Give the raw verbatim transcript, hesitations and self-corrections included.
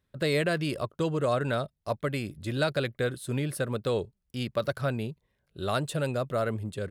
గత ఏడాది అక్టోబరు ఆరున అప్పటి జిల్లా కలెక్టర్ సునీల్ శర్మతో ఈ పథకాన్ని లాంఛనంగా ప్రారంభించారు.